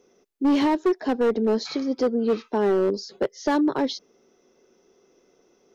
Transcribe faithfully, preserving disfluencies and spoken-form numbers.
We have recovered most of the deleted files, but some are